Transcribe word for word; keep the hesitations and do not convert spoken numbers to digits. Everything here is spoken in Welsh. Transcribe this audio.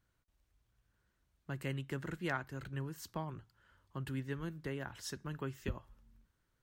Mae gen i gyfrifiadur newydd sbon, ond dwi ddim yn deall sut mae'n gweithio.